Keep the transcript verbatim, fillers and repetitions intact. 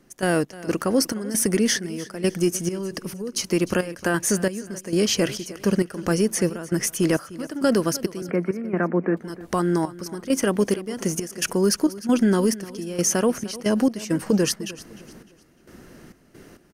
Под руководством Инессы Гришиной и ее коллег дети делают в год четыре проекта, создают настоящие архитектурные композиции в разных стилях. В этом году воспитанники отделения работают над панно. Посмотреть работы ребят из детской школы искусств можно на выставке «Я и Саров. Мечты о будущем» в художественной школе.